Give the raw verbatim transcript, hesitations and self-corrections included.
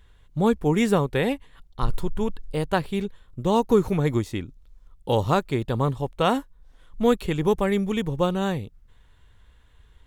মই পৰি যাওঁতে আঁঠুটোত এটা শিল দকৈ সোমাই গৈছিল। অহা কেইটামান সপ্তাহ মই খেলিব পাৰিম বুলি ভবা নাই।